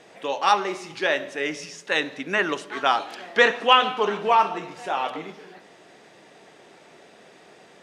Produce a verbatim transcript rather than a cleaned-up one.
alle esigenze esistenti nell'ospedale per quanto riguarda i disabili,